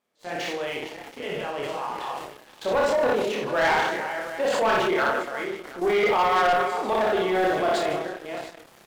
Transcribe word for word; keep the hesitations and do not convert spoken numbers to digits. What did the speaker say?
essentially in belly flop. So let's look at these two graphs here. This one here, we are looking at the years of, let's say,